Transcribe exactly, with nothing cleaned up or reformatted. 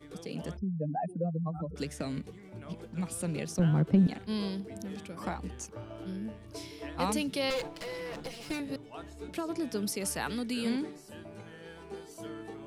inte tiden där, för då hade man fått liksom massa mer sommarpengar. Mm, jag förstår. Skönt. Mm. Jag ja. tänker eh, hur pratat lite om C S N, och det är ju mm.